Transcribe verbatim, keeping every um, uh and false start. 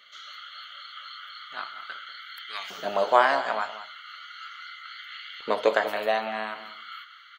Đó. Đang mở khóa các bạn. Một tô cần này đang